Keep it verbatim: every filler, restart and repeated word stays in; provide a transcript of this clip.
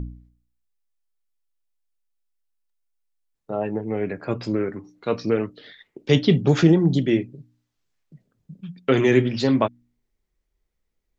Aynen öyle. Katılıyorum. Katılıyorum. Peki bu film gibi önerebileceğin